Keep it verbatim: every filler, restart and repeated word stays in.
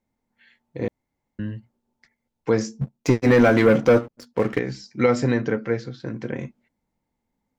Eh, pues tiene la libertad porque es- lo hacen entre presos, entre